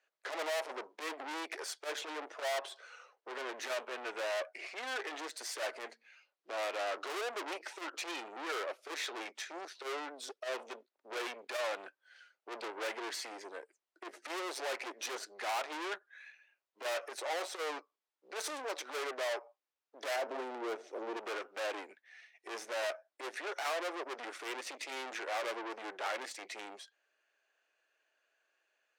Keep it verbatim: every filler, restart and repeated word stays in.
Coming off of a big week, especially in props, we're going to jump into that here in just a second. But uh, going into week thirteen, we are officially two-thirds of the way done with the regular season. It, it feels like it just got here, but it's also, this is what's great about dabbling with a little bit of betting, is that if you're out of it with your fantasy teams, you're out of it with your dynasty teams,